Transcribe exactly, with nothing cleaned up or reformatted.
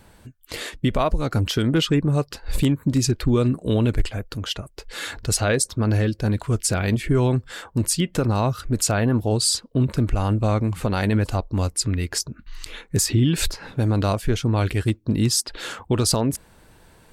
Wie Barbara ganz schön beschrieben hat, finden diese Touren ohne Begleitung statt. Das heißt, man erhält eine kurze Einführung und zieht danach mit seinem Ross und dem Planwagen von einem Etappenort zum nächsten. Es hilft, wenn man dafür schon mal geritten ist oder sonst